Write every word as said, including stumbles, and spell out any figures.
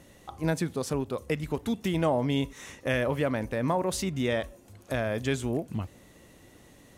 Innanzitutto saluto e dico tutti i nomi, eh, ovviamente. Mauro Sidi è eh, Gesù. Ma